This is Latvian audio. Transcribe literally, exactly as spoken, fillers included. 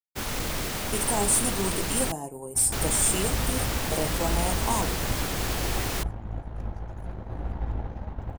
It kā es nebūtu ievērojis, ka šie ir reklamē alu.